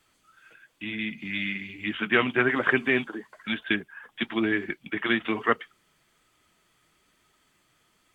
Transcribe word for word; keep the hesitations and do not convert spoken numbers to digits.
y, y efectivamente hacer que la gente entre en este tipo de, de crédito rápido.